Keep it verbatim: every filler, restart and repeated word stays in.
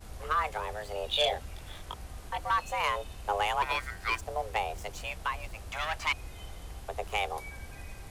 Hi, drivers in each year. Like Roxanne, the Layla has an adjustable base achieved by using dual attach with the cable.